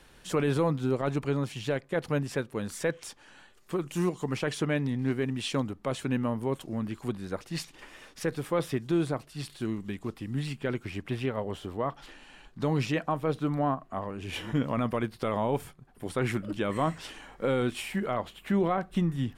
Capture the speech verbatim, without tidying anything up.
sur les ondes de Radio Présence Figeac quatre-vingt-dix-sept point sept. Toujours comme chaque semaine, une nouvelle émission de Passionnément Vôtre où on découvre des artistes. Cette fois, c'est deux artistes des côtés musical que j'ai plaisir à recevoir. Donc j'ai en face de moi, alors, je, on en parlait tout à l'heure en off, pour ça que je le dis avant, euh, alors Stuart Kindy.